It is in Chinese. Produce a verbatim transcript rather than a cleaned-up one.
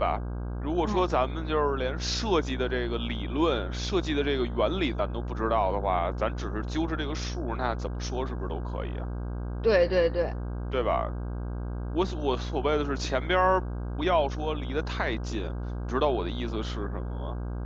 吧？如果说咱们就是连设计的这个理论、设计的这个原理咱都不知道的话，咱只是揪着这个数，那怎么说是不是都可以啊？对对对，对吧？我我所谓的是前边不要说离得太近，知道我的意思是什么吗？